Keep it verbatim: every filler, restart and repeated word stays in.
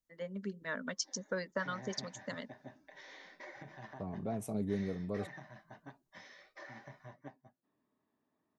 nedenini bilmiyorum açıkçası. O yüzden onu seçmek istemedim. Tamam, ben sana güveniyorum Barış.